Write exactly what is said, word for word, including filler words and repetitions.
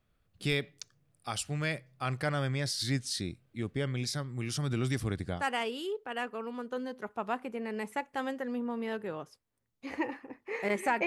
Και ας πούμε, αν κάναμε μια συζήτηση η οποία μιλήσαμε, μιλούσαμε εντελώς διαφορετικά. Estar ahí para con un montón de otros papás que tienen exactamente el mismo miedo que vos. Exacto.